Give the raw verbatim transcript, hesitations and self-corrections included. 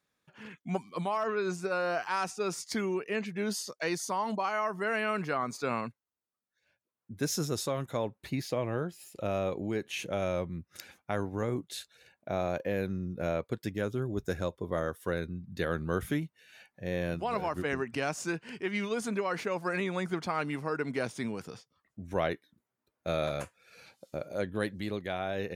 M- Marv has uh, asked us to introduce a song by our very own John Stone. This is a song called Peace on Earth, uh, which um, I wrote uh, and uh, put together with the help of our friend Darren Murphy. And one of uh, our we, favorite guests. If you listen to our show for any length of time, you've heard him guesting with us. Right. Uh, a great Beatle guy